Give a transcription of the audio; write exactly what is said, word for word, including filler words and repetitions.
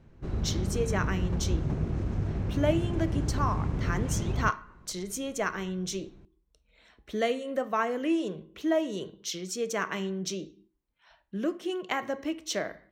直接加 ing。 Playing the guitar 弹吉他，直接加 ing。 Playing the violin playing 直接加 ing。 Looking at the picture